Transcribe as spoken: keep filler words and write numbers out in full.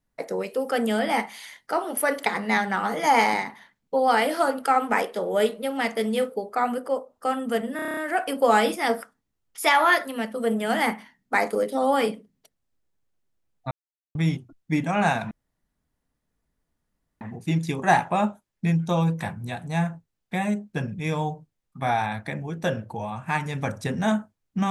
bảy tuổi tôi còn nhớ là có một phân cảnh nào nói là cô ấy hơn con bảy tuổi, nhưng mà tình yêu của con với cô con vẫn ờ, rất yêu cô ấy sao sao á, nhưng mà tôi vẫn nhớ là bảy tuổi thôi. vì vì đó là bộ phim chiếu rạp á, nên tôi cảm nhận nha, cái tình yêu và cái mối tình của hai nhân vật chính á, nó